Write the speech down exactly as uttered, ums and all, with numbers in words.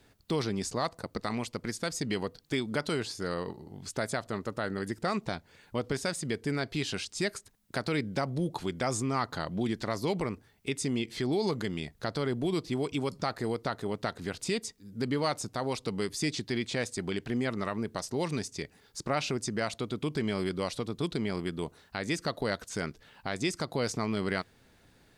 тоже не сладко, потому что представь себе, вот ты готовишься стать автором тотального диктанта, вот представь себе, ты напишешь текст, который до буквы, до знака будет разобран этими филологами, которые будут его и вот так, и вот так, и вот так вертеть, добиваться того, чтобы все четыре части были примерно равны по сложности, спрашивать тебя, а что ты тут имел в виду, а что ты тут имел в виду, а здесь какой акцент, а здесь какой основной вариант.